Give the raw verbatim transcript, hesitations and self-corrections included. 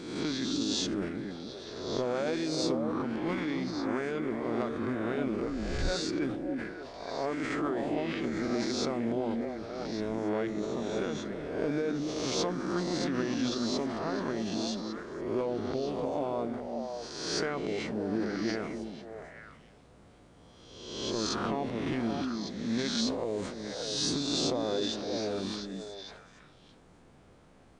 So adding some completely random, or not completely random, tested, arbitrary functions to make it sound more, you know, like this. And then for some frequency ranges or some time ranges, they'll bolt on samples from a real piano. So it's a complicated mix of synthesized and